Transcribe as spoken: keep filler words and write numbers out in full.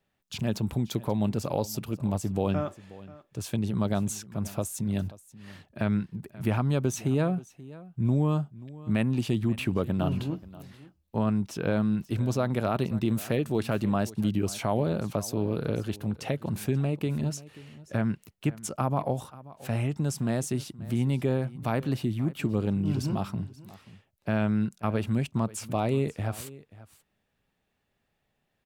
schnell zum Punkt zu kommen und das auszudrücken, was sie wollen. Ja. Das finde ich immer ganz, ganz faszinierend. Ähm, wir haben ja bisher nur männliche YouTuber genannt. Mhm. Und ähm, ich muss sagen, gerade in dem Feld, wo ich halt die meisten Videos schaue, was so äh, Richtung Tech und Filmmaking ist, ähm, gibt es aber auch verhältnismäßig wenige weibliche YouTuberinnen, die mhm. das machen. Ähm, aber ich möchte mal zwei hervorheben.